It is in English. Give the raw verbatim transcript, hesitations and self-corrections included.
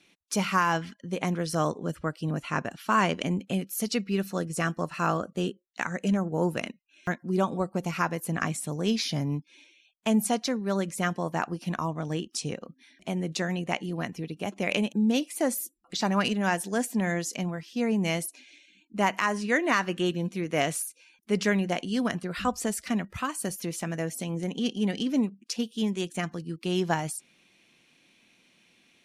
to have the end result with working with Habit five. And, and it's such a beautiful example of how they are interwoven. We don't work with the habits in isolation, and such a real example that we can all relate to, and the journey that you went through to get there. And it makes us, Sean, I want you to know as listeners, and we're hearing this, that as you're navigating through this, the journey that you went through helps us kind of process through some of those things. And, you know, even taking the example you gave us,